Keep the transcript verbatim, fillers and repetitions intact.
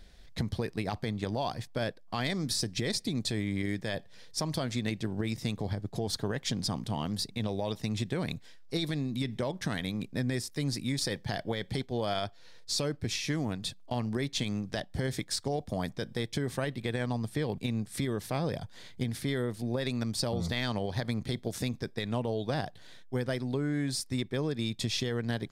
completely upend your life. But I am suggesting to you that sometimes you need to rethink or have a course correction sometimes in a lot of things you're doing. Even your dog training, and there's things that you said, Pat, where people are so pursuant on reaching that perfect score point that they're too afraid to get out on the field in fear of failure, in fear of letting themselves mm. down or having people think that they're not all that, where they lose the ability to share in that